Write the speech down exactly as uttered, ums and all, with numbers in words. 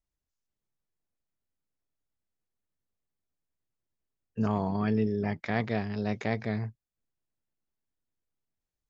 No, el- la caca, la caca.